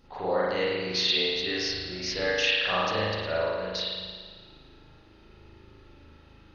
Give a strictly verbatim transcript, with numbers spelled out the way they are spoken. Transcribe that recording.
Coordinating exchanges, research, content development.